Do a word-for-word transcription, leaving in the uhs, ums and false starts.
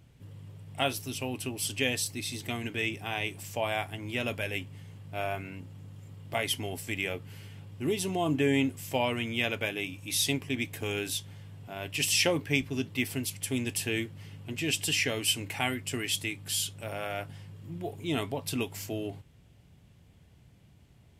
as the title suggests, this is going to be a Fire and Yellow Belly um, base morph video. The reason why I'm doing Fire and Yellow Belly is simply because uh, just to show people the difference between the two, and just to show some characteristics, uh, what, you know, what to look for.